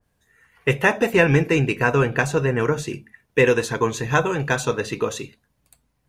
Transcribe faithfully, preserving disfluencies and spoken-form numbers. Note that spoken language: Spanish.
Está especialmente indicado en casos de neurosis, pero desaconsejado en casos de psicosis.